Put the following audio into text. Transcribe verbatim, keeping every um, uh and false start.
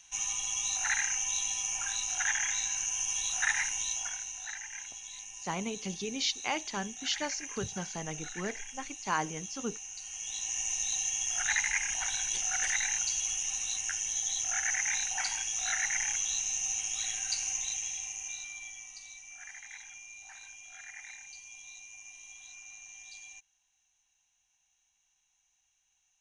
Seine italienischen Eltern beschlossen kurz nach seiner Geburt, nach Italien zurückzukehren.